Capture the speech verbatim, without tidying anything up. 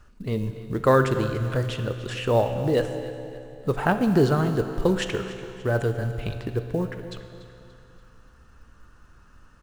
in regard to the invention of the Shaw myth of having designed a poster rather than painted a portrait.